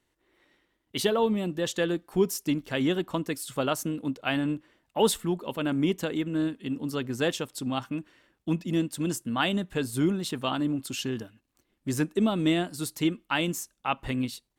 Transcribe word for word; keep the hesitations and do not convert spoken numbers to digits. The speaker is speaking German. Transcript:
Ich erlaube mir an der Stelle kurz den Karrierekontext zu verlassen und einen Ausflug auf einer Metaebene in unserer Gesellschaft zu machen und Ihnen zumindest meine persönliche Wahrnehmung zu schildern. Wir sind immer mehr System eins abhängig